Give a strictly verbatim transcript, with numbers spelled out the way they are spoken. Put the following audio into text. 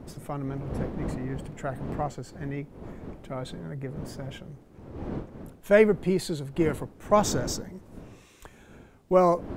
It's the fundamental techniques you use to track and process any charge in a given session. Favorite pieces of gear for processing? Well,